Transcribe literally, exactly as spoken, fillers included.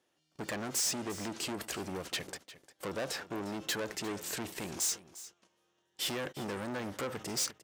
We cannot see the blue cube through the object. For that, we will need to activate three things. Here, in the rendering properties,